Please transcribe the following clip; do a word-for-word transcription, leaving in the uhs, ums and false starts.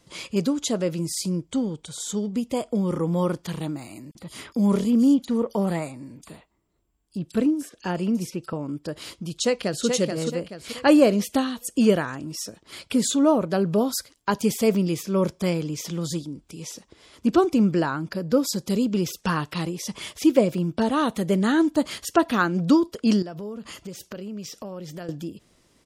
e Duce avevan sentut subite un rumor tremendo, un rimitur orrente. I prinz a rendisi conto dice che al succedeve a ieri in stats i Reins, che sull'or dal bosco attiesevin lis lortelis losintis. Di ponte in blanc dos terribili spacaris si veve imparata denant spacan dut il lavor des primis oris dal dì.